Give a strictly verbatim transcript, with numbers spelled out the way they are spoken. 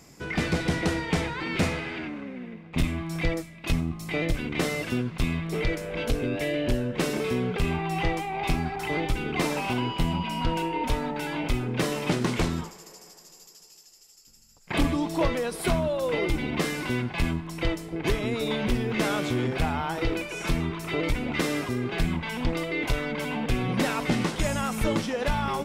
Tudo começou em Minas Gerais, na pequena São Geral.